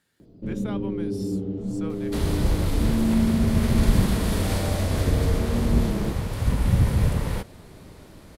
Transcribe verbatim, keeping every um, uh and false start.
This album is so different.